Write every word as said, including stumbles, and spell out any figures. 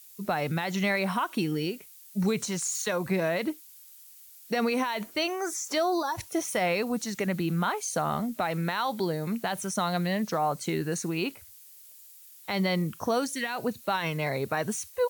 by Imaginary Hockey League, which is so good. Then we had Things Still Left to Say, which is going to be my song by Mal Bloom. That's the song I'm going to draw to this week. And then closed it out with Binary by the Spook